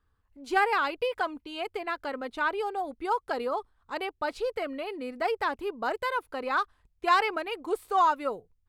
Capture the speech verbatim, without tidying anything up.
જ્યારે આઈ.ટી. કંપનીએ તેના કર્મચારીઓનો ઉપયોગ કર્યો અને પછી તેમને નિર્દયતાથી બરતરફ કર્યા ત્યારે મને ગુસ્સો આવ્યો.